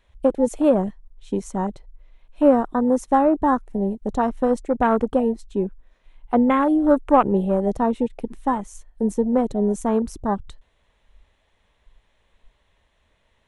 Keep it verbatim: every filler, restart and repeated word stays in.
"It was here," she said, "here on this very balcony that I first rebelled against you, and now you have brought me here that I should confess and submit on the same spot."